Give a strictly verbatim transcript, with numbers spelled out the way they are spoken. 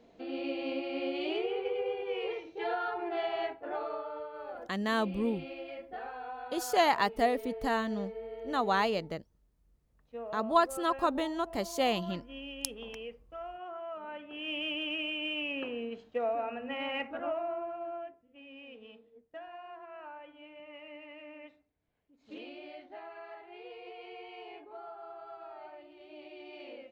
Anaa buru. Ishe atare fitaa no na waaye den. Aboatena kwabin no kehye hen.